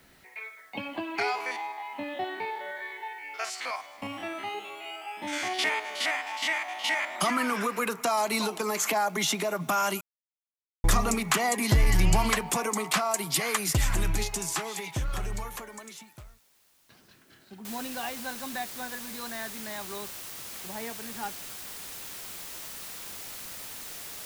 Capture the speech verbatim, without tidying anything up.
Alvin, let's go. Yeah, yeah, yeah, yeah. I'm in the whip with a thotty, looking like Skybri, she got a body. Calling me daddy lately, want me to put her in Cartier's, and the bitch deserve it. Put in work for the money she earned. So good morning guys, welcome back to another video, नया दिन नया vlog. तो भाई अपने साथ